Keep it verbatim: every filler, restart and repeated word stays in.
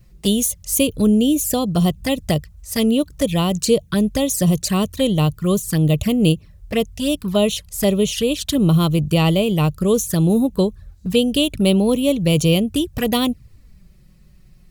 तीस से उन्नीस सौ बहत्तर तक संयुक्त राज्य अंतर सहछात्र लाक्रोस संगठन ने प्रत्येक वर्ष सर्वश्रेष्ठ महाविद्यालय लाक्रोस समूह को विंगेट मेमोरियल वैजयंती प्रदान